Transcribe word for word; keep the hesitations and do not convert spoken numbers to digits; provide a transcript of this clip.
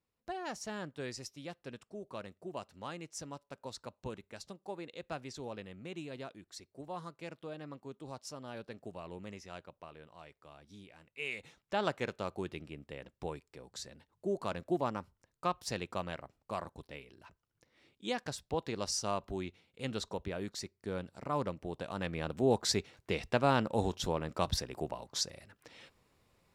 pääsääntöisesti jättänyt kuukauden kuvat mainitsematta, koska podcast on kovin epävisuaalinen media ja yksi kuvahan kertoo enemmän kuin tuhat sanaa, joten kuvailuun menisi aika paljon aikaa, jne. Tällä kertaa kuitenkin teen poikkeuksen. Kuukauden kuvana kapselikamera karkuteillä. Iäkäs potilas saapui endoskopiayksikköön raudanpuuteanemian vuoksi tehtävään ohutsuolen kapselikuvaukseen.